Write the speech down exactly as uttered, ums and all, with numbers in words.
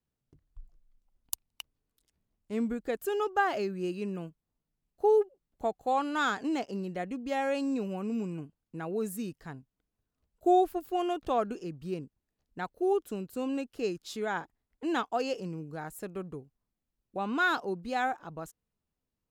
Mbirikatu no baa awiei no, kuw kɔkɔɔ no a na enyidado biara nnyi hɔ no mu no na wodzii kan. Kuw fufuw no tɔɔ do ebien, na kuw tuntum no kaa ekyir a na ɔyɛ animguase dodow. Wɔmaa obiara abɔs